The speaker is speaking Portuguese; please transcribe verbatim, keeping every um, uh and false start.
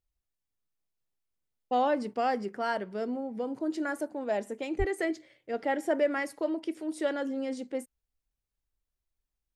Pode, pode, claro. Vamos, vamos continuar essa conversa, que é interessante. Eu quero saber mais como que funcionam as linhas de pesquisa.